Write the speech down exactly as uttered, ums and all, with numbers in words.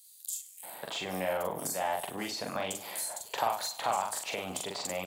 Let you know that recently Talks Talk changed its name